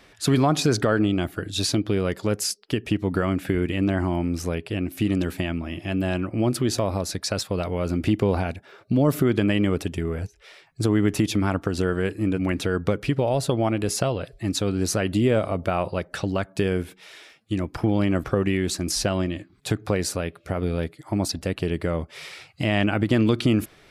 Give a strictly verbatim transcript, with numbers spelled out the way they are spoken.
So we launched this gardening effort, just simply like, let's get people growing food in their homes, like, and feeding their family. And then once we saw how successful that was, and people had more food than they knew what to do with, and so we would teach them how to preserve it in the winter, but people also wanted to sell it. And so this idea about like collective, you know, pooling of produce and selling it took place like probably like almost a decade ago. And I began looking